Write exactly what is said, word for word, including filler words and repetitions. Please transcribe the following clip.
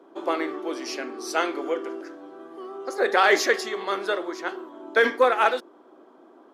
पन पोजिशन जंग वटक हजरत आयशा मंजर वुचान तम कोर अर्ज